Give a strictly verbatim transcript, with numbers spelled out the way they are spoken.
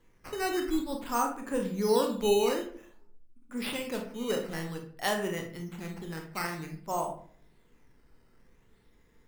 Can other people talk because you're bored? Grushenka flew at him with evident intention of finding fault.